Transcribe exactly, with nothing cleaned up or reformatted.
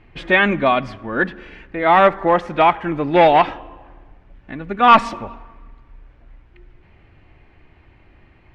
understand God's Word, they are, of course, the doctrine of the law and of the gospel.